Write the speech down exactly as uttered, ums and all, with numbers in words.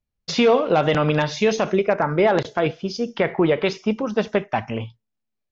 La denominació s'aplica també a l'espai físic que acull aquest tipus d'espectacle.